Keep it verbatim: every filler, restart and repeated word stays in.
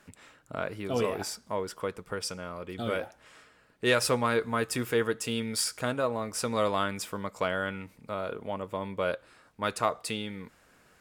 Uh, he was oh, yeah. always always quite the personality. Oh, but yeah. yeah, so my, my two favorite teams, kind of along similar lines for McLaren, uh, one of them. But my top team